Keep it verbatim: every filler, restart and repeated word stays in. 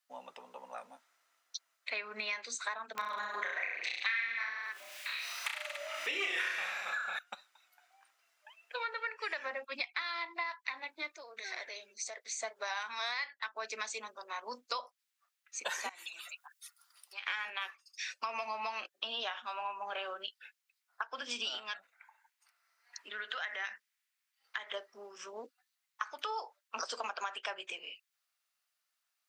sama teman-teman lama. Reunian tuh sekarang teman-teman udah anak. Iya. Teman-temanku udah pada punya anak, anaknya tuh udah ada yang besar-besar banget. Aku aja masih nonton Naruto. Sisanya punya anak. Ngomong-ngomong ini ya, ngomong-ngomong reuni. Aku tuh jadi ingat dulu tuh ada ada guru. Aku tuh nggak suka matematika B T W.